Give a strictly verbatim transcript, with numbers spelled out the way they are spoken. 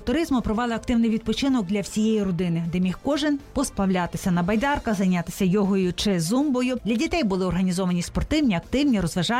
Туризму провели активний відпочинок для всієї родини, де міг кожен посплавлятися на байдарках, зайнятися йогою чи зумбою. Для дітей були організовані спортивні, активні, розважальні